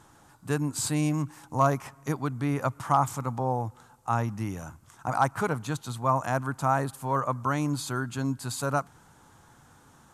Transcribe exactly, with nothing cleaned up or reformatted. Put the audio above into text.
Didn't seem like it would be a profitable idea. I, I could have just as well advertised for a brain surgeon to set up